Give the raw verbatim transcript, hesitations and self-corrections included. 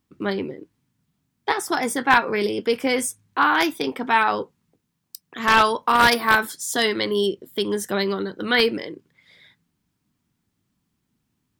moment. That's what it's about, really, because I think about how I have so many things going on at the moment.